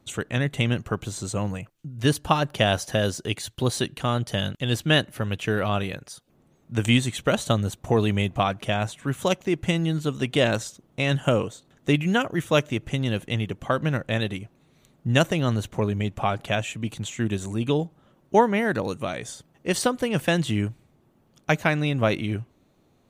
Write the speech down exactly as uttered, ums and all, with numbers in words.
for entertainment purposes only. This podcast has explicit content and is meant for a mature audience. The views expressed on this poorly made podcast reflect the opinions of the guest and host. They do not reflect the opinion of any department or entity. Nothing on this poorly made podcast should be construed as legal or marital advice. If something offends you, I kindly invite you